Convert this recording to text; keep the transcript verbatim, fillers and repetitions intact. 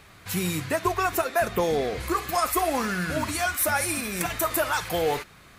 de Douglas Alberto, Grupo Azul, Uriel Saí, Cacha Cerraco,